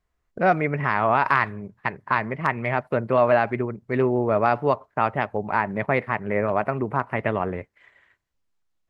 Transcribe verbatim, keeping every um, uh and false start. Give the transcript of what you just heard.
แล้วมีปัญหาว่าอ่านอ่านอ่านไม่ทันไหมครับส่วนตัวเวลาไปดูไปดูแบบว่าพวกซาวด์แทร็กผมอ่านไม่ค่อยทันเลยแบบว่าต้องดูภาคไทยตลอดเลย